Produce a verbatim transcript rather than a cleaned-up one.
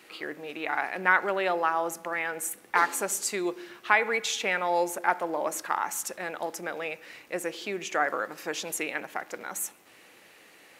cured media, and that really allows brands access to high reach channels at the lowest cost, and ultimately is a huge driver of efficiency and effectiveness.